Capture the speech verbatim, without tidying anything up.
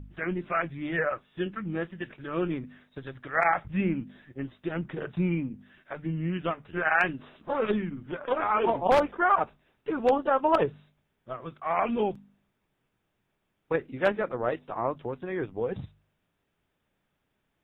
seventy-five years, simple methods of cloning, such as grafting and stem cutting, have been used on plants. Oh, oh, holy crap! Dude, what was that voice? That was Arnold. Wait, you guys got the rights to Arnold Schwarzenegger's voice?